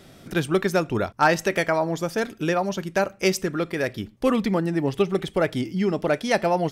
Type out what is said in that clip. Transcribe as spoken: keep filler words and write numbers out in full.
tres bloques de altura. A este que acabamos de hacer le vamos a quitar este bloque de aquí. Por último añadimos dos bloques por aquí y uno por aquí y acabamos